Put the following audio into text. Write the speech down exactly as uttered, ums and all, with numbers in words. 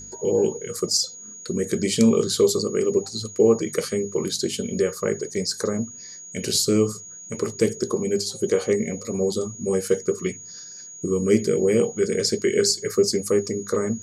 all efforts to make additional resources available to support the Ikageng Police Station in their fight against crime and to serve and protect the communities of Ikageng and Promosa more effectively. We were made aware that the S A P S efforts in fighting crime